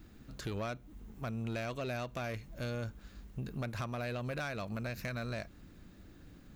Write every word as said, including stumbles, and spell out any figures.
ถือว่ามันแล้วก็แล้วไปเออมันทำอะไรเราไม่ได้หรอกมันได้แค่นั้นแหละ